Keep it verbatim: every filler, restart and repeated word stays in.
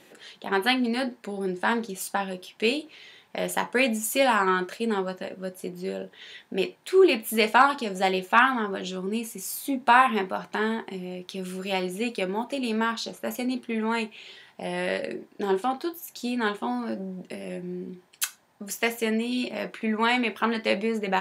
quarante-cinq minutes pour une femme qui est super occupée, euh, ça peut être difficile à entrer dans votre, votre cédule. Mais tous les petits efforts que vous allez faire dans votre journée, c'est super important euh, que vous réalisez que monter les marches, stationner plus loin, euh, dans le fond, tout ce qui est, dans le fond, euh, vous stationnez euh, plus loin, mais prendre l'autobus, débarquer